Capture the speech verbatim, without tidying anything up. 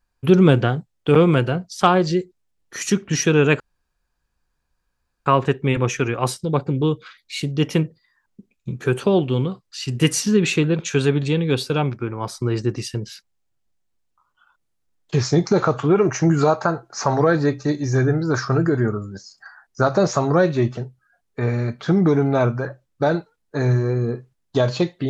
Öldürmeden, dövmeden sadece küçük düşürerek halt etmeyi başarıyor. Aslında bakın bu şiddetin kötü olduğunu, şiddetsiz de bir şeylerin çözebileceğini gösteren bir bölüm aslında izlediyseniz. Kesinlikle katılıyorum çünkü zaten Samurai Jack'i izlediğimizde şunu görüyoruz biz. Zaten Samurai Jack'in e, tüm bölümlerde ben e, gerçek bir